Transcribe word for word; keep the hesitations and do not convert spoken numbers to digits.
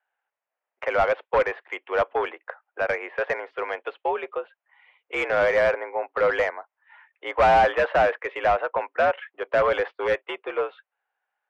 que lo hagas por escritura pública, la registras en instrumentos públicos y no debería haber ningún problema. Igual ya sabes que si la vas a comprar, yo te hago el estudio de títulos